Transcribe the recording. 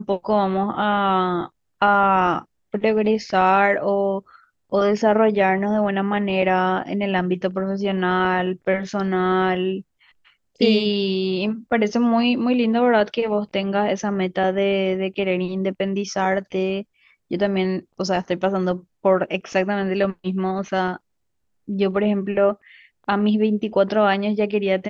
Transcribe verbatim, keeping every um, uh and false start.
tampoco vamos a, a progresar o, o desarrollarnos de buena manera en el ámbito profesional, personal. Sí, Y me parece muy, muy lindo, ¿verdad? Que vos tengas esa meta de, de querer independizarte. Yo también, o sea, estoy pasando por exactamente lo mismo. O sea, yo, por ejemplo, a mis veinticuatro años ya quería